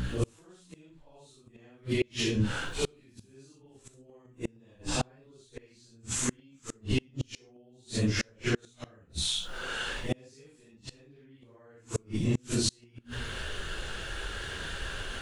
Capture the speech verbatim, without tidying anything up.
The first impulse of navigation took its visible form in that timeless basin free from hidden shoals and treacherous currents, as if in tender regard for the infancy